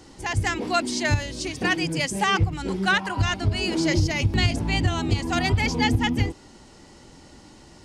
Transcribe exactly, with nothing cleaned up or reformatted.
Esam kopš šīs tradīcijas sākuma, nu katru gadu bijušas šeit. Mēs piedalāmies orientēšanās sacensībās.